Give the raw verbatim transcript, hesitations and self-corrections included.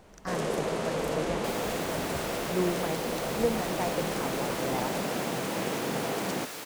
อ่านเสร็จไปเขายังรู้ไหมเรื่องนั้นกลายเป็นข่าวใหญ่ไปแล้ว